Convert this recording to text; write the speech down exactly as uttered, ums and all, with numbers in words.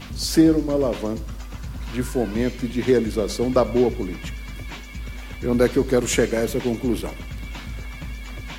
ser uma alavanca de fomento e de realização da boa política. E onde é que eu quero chegar a essa conclusão?